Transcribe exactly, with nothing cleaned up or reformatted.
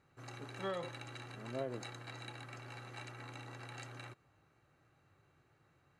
We're through. Alrighty.